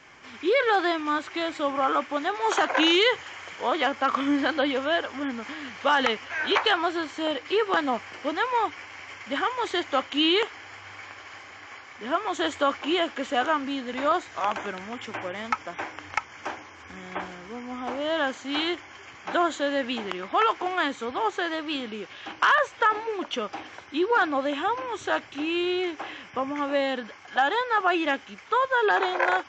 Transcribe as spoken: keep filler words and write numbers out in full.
Y lo demás que sobró lo ponemos aquí. Oh, ya está comenzando a llover. Bueno, vale. ¿Y qué vamos a hacer? Y bueno, ponemos... Dejamos esto aquí. Dejamos esto aquí, es que se hagan vidrios. Ah, oh, pero mucho, cuarenta. Eh, vamos a ver, así. doce de vidrio. Solo con eso, doce de vidrio. Hasta mucho. Y bueno, dejamos aquí. Vamos a ver. La arena va a ir aquí. Toda la arena